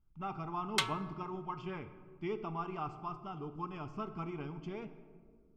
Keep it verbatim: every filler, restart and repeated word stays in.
ના કરવાનું બંધ કરવું પડશે. તે તમારી આસપાસના લોકોને અસર કરી રહ્યું છે.